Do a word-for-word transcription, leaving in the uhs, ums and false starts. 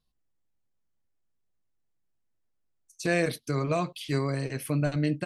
Certo, l'occhio è fondamentale